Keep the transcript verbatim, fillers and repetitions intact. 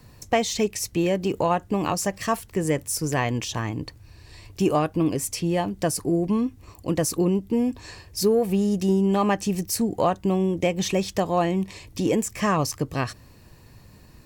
bei Shakespeare die Ordnung außer Kraft gesetzt zu sein scheint. Die Ordnung ist hier das Oben und das Unten, sowie die normative Zuordnung der Geschlechterrollen, die ins Chaos gebracht